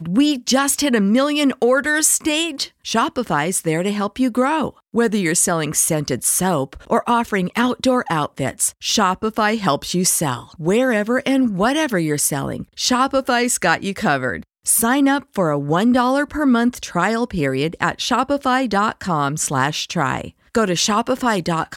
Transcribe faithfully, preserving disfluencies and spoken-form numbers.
we just hit a million orders stage? Shopify's there to help you grow. Whether you're selling scented soap or offering outdoor outfits, Shopify helps you sell. Wherever and whatever you're selling, Shopify's got you covered. Sign up for a one dollar per month trial period at shopify.com slash try. Go to shopify.com